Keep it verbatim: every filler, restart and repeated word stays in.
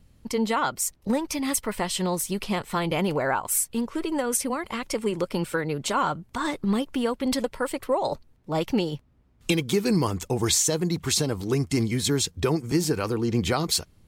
LinkedIn Jobs. LinkedIn has professionals you can't find anywhere else, including those who aren't actively looking for a new job, but might be open to the perfect role, like me. In a given month, over seventy percent of LinkedIn users don't visit other leading job sites.